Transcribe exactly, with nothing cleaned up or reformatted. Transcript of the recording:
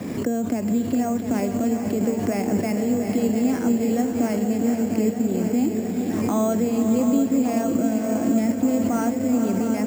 Fabric है और side पर इसके दो पैनल यूज़ किए गए हैं। अम्ब्रेला स्टाइल में जो इसके स्लीव्स हैं और ये भी जो है नेक्स्ट में पास ये भी